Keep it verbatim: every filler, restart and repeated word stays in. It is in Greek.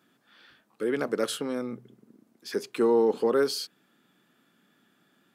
πρέπει να πετάξουμε σε δύο χώρες